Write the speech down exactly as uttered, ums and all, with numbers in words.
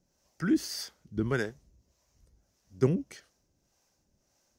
plus de monnaie. Donc,